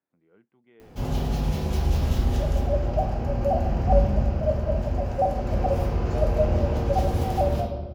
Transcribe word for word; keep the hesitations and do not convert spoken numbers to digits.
근데 열두 개